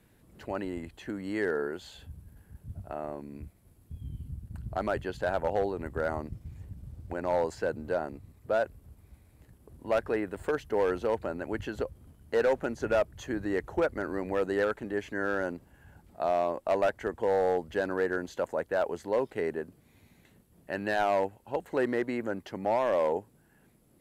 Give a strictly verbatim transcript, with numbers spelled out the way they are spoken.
twenty-two years, um, I might just have a hole in the ground when all is said and done. But luckily the first door is open, which is, it opens it up to the equipment room where the air conditioner and uh, electrical generator and stuff like that was located. And now, hopefully maybe even tomorrow,